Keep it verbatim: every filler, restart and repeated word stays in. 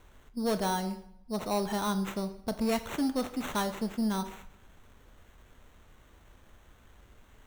"Would I?" was all her answer, but the accent was decisive enough.